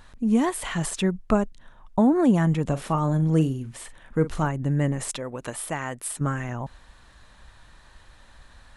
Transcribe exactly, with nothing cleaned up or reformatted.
"Yes, Hester, but only under the fallen leaves," replied the minister with a sad smile.